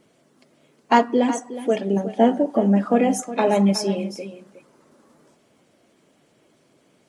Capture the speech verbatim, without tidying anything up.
Atlas fue relanzado con mejoras al año siguiente.